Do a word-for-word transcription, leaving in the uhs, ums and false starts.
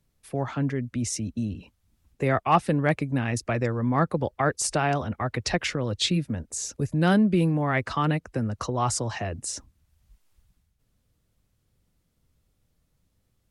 four hundred B C E. They are often recognized by their remarkable art style and architectural achievements, with none being more iconic than the colossal heads.